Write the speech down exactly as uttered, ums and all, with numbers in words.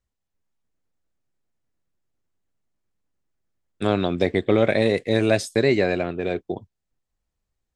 No, no, ¿de qué color es, es la estrella de la bandera de Cuba?